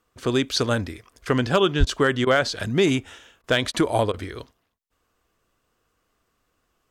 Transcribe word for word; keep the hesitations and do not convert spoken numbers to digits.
Philippe Salendi. From Intelligence Squared U S and me, thanks to all of you.